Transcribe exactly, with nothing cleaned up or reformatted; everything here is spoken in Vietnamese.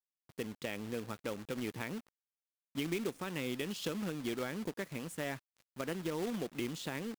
tình trạng ngừng hoạt động trong nhiều tháng. Diễn biến đột phá này đến sớm hơn dự đoán của các hãng xe và đánh dấu một điểm sáng